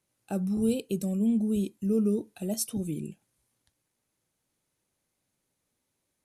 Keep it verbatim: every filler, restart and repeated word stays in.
à Bouée et dans l'Ongoué Lolo à Lastourville.